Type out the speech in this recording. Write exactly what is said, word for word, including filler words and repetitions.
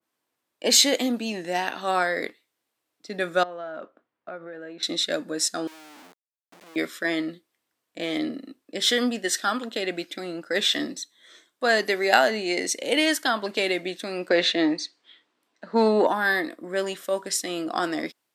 it shouldn't be that hard to develop a relationship with someone, your friend, and it shouldn't be this complicated between Christians. But the reality is, it is complicated between Christians who aren't really focusing on their